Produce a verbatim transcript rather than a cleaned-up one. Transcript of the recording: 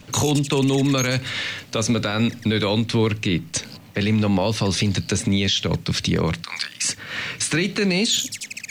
Kontonummern, dass man dann nicht Antwort gibt. Weil im Normalfall findet das nie statt auf diese Art und Weise. Das Dritte ist,